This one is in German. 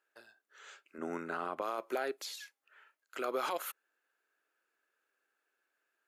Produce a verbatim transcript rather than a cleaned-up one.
Nun aber bleibt Glaube, Hoffnung.